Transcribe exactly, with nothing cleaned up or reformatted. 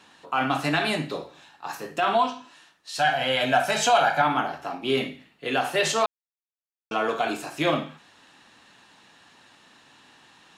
Almacenamiento. Aceptamos el acceso a la cámara también, el acceso a la localización.